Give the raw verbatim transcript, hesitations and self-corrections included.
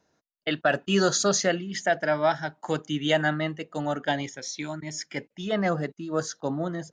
El Partido Socialista trabaja cotidianamente con organizaciones que tienen objetivos comunes